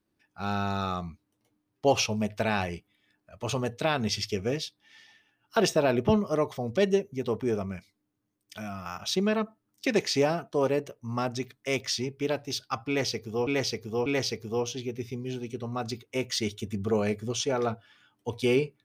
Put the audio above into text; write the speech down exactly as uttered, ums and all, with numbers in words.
α, πόσο μετράει, πόσο μετράνε οι συσκευές. Αριστερά λοιπόν ROG Phone πέντε, για το οποίο είδαμε α, σήμερα, και δεξιά το Red Magic έξι. Πήρα τις απλές εκδόσεις, εκδόσεις, εκδόσεις γιατί θυμίζω ότι και το Magic έξι έχει και την Pro έκδοση, αλλά οκ, okay,